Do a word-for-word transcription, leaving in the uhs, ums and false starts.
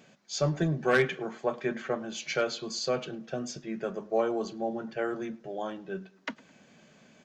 Something bright reflected from his chest with such intensity that the boy was momentarily blinded.